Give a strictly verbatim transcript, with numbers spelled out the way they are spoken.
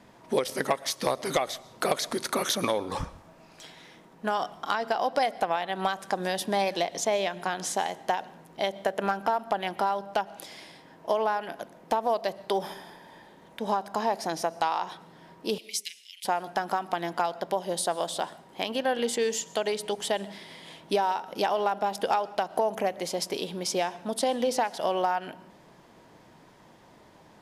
vuodesta kaksituhattakaksikymmentäkaksi on ollut? No aika opettavainen matka myös meille Seijan kanssa, että, että tämän kampanjan kautta ollaan tavoitettu tuhatkahdeksansataa ihmistä saanut tämän kampanjan kautta Pohjois-Savossa henkilöllisyystodistuksen ja, ja ollaan päästy auttaa konkreettisesti ihmisiä, mutta sen lisäksi ollaan